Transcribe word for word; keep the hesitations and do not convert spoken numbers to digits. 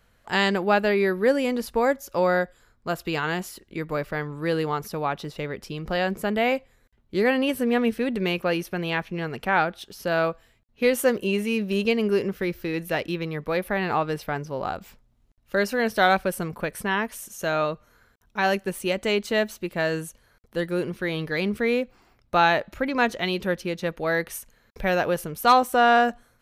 And whether you're really into sports or, let's be honest, your boyfriend really wants to watch his favorite team play on Sunday, you're going to need some yummy food to make while you spend the afternoon on the couch. So here's some easy vegan and gluten-free foods that even your boyfriend and all of his friends will love. First, we're going to start off with some quick snacks. So I like the Siete chips because they're gluten-free and grain-free, but pretty much any tortilla chip works. Pair that with some salsa,